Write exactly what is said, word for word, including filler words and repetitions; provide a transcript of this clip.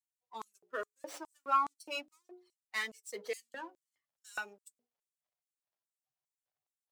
on the purpose of the roundtable and its agenda. Um,